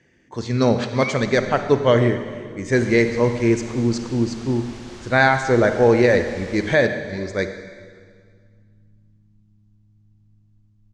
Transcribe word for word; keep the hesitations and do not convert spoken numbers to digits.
Because, you know, I'm not trying to get packed up out here. He says, yeah, it's okay, it's cool, it's cool, it's cool. So then I asked her, like, oh, yeah, you give head. And he was like,